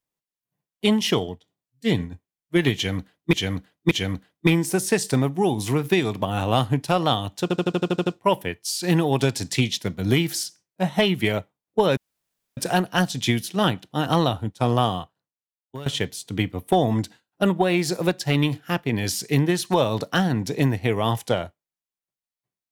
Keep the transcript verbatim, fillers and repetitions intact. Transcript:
In short, din, religion, religion, religion means the system of rules revealed by Allah Ta'ala to the prophets in order to teach the beliefs, behavior, words, and attitudes liked by Allah Ta'ala, worships to be performed, and ways of attaining happiness in this world and in the hereafter.